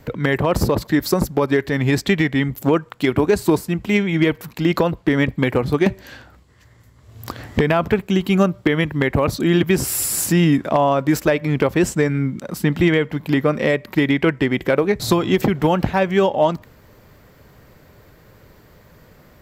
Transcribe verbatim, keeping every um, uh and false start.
method subscriptions budget and history redeemed word kept. Okay, so simply we have to click on payment methods. Okay, then after clicking on payment methods, we will be see uh, this like interface. Then simply we have to click on add credit or debit card. Okay, so if you don't have your own